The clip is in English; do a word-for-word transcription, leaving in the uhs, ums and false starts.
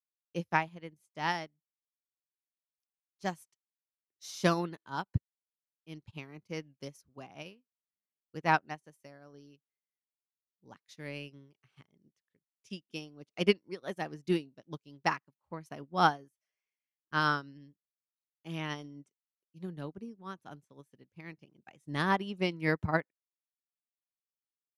if I had instead just shown up and parented this way without necessarily lecturing and critiquing, which I didn't realize I was doing, but looking back, of course I was. Um, and, you know, nobody wants unsolicited parenting advice, not even your partner.